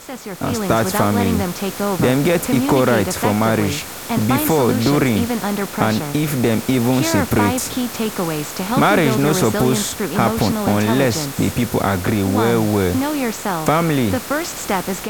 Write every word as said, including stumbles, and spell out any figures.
and start family. Them get equal rights for marriage before, during, and if them even separate. Marriage no suppose happen unless the people agree well well. Family. The first step is